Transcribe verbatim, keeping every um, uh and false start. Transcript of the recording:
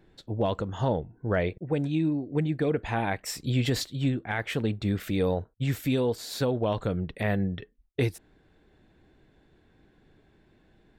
welcome home, right? When you when you go to PAX, you just you actually do feel you feel so welcomed, and it's